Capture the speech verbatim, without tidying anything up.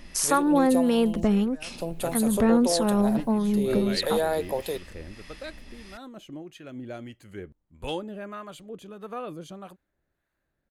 Someone made the bank, and the brown soil only goes up. ובדקתי מה המשמעות של המילה מתווה. בואו נראה מה המשמעות של הדבר הזה שאנחנו...